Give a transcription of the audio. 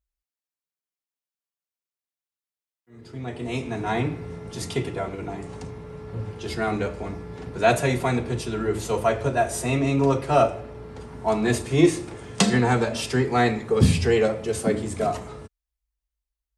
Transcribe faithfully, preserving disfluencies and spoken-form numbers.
Between like an eight and a nine, just kick it down to a nine. Just round up one. But that's how you find the pitch of the roof. So if I put that same angle of cut on this piece, you're gonna have that straight line that goes straight up just like he's got.